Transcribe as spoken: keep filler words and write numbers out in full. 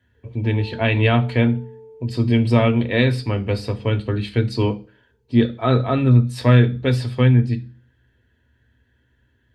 den ich ein Jahr kenne und zu dem sagen, er ist mein bester Freund, weil ich finde so, die a- anderen zwei beste Freunde, die